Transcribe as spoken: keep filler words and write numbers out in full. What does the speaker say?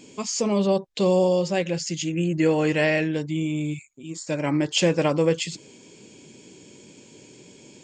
Passano sotto, sai, i classici video, i reel di Instagram, eccetera, dove ci sono